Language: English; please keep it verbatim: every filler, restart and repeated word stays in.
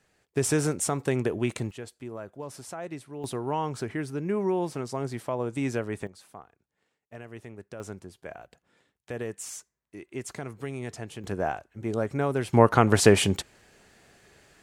This isn't something that we can just be like, well, society's rules are wrong, so here's the new rules, and as long as you follow these, everything's fine, and everything that doesn't is bad. That it's it's kind of bringing attention to that and being like, no, there's more conversation to